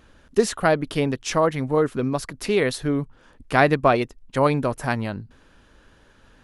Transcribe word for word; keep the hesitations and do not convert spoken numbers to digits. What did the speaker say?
This cry became the charging word for the musketeers who, guided by it, joined D'Artagnan.